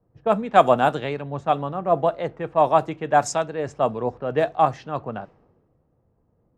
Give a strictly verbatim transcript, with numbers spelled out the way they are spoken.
دانشگاه می‌تواند غیر مسلمانان را با اتفاقاتی که در صدر اسلام رخ داده آشنا کند.